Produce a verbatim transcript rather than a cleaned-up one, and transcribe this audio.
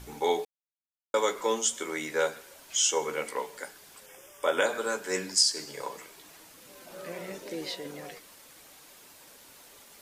Boca estaba construida sobre roca. Palabra del Señor. Gloria a ti, Señor.